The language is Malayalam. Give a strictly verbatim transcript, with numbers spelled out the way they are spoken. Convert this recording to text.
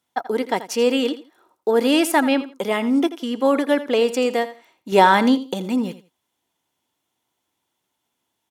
ഒരു കച്ചേരിയിൽ ഒരേ സമയം രണ്ട് കീബോർഡുകൾ പ്ലേ ചെയ്ത് യാനി എന്നെ ഞെട്ടി.